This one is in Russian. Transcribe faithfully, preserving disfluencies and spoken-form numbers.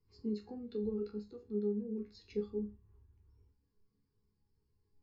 снять комнату город Ростов-на-Дону улица Чехова